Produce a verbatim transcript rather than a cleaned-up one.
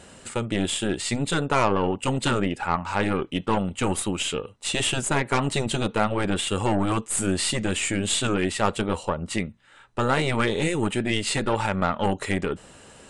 分别是行政大楼、中正礼堂，还有一栋旧宿舍。其实在刚进这个单位的时候，我有仔细的巡视了一下这个环境，本来以为诶我觉得一切都还蛮 OK 的，